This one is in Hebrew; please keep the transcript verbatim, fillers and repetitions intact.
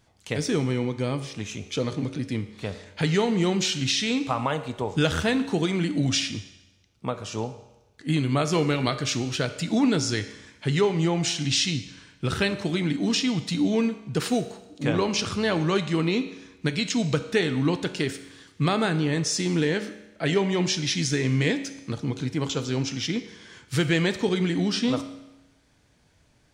כן. איזה יום היום אגב? שלישי. כשאנחנו מקליטים. כן. היום יום שלישי. פעמיים כי טוב. לכן קוראים לי אושי. מה קשור? הנה, מה זה אומר מה קשור? שהטיעון הזה, היום יום שלישי, לכן קוראים לי אושי, הוא טיעון דפוק. כן. הוא לא משכנע, הוא לא הגיוני. נגיד שהוא בטל, הוא לא תקף. מה מעניין? שים לב, היום יום שלישי זה אמת, אנחנו מקליטים עכשיו זה יום שלישי, ובאמת קוראים לי אושי.